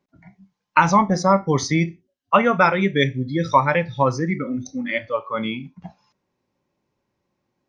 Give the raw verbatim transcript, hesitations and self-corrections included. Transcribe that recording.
از آن پسر پرسید آیا برای بهبودی خواهرت حاضری به اون خون اهدا کنی؟